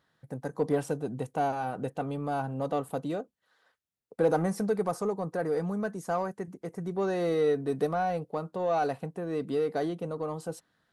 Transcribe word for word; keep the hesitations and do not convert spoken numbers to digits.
intentar copiarse de, de, esta, de estas mismas notas olfativas. Pero también siento que pasó lo contrario. Es muy matizado este, este tipo de, de temas en cuanto a la gente de pie de calle que no conoce